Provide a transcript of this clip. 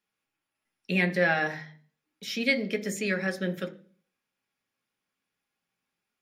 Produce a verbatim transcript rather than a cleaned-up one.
And uh, she didn't get to see her husband for